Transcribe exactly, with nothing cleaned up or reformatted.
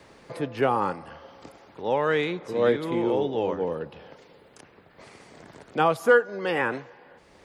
To John. Glory to, Glory you, to you, O Lord. Lord. Now a certain man